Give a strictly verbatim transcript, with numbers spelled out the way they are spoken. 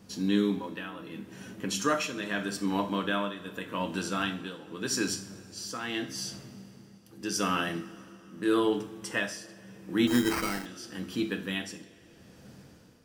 It's a new modality. In construction, they have this modality that they call design build. Well, this is science, design, build, test, read requirements, and keep advancing.